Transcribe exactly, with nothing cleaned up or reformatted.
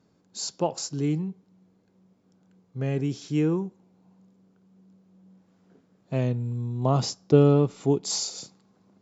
Sportslink Mediheal and MasterFoods